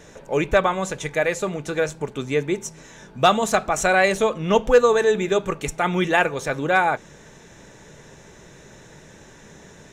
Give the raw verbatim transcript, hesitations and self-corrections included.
Ahorita vamos a checar eso. Muchas gracias por tus diez bits. Vamos a pasar a eso. No puedo ver el video porque está muy largo. O sea, dura...